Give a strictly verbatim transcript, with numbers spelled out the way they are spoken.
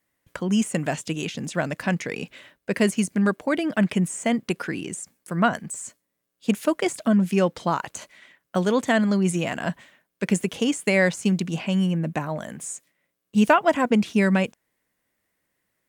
police investigations around the country because he's been reporting on consent decrees for months. He'd focused on Ville Platte, a little town in Louisiana, because the case there seemed to be hanging in the balance. He thought what happened here might